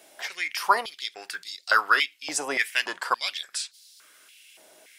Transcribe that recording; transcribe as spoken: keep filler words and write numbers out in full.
actually training people to be irate, easily offended curmudgeons.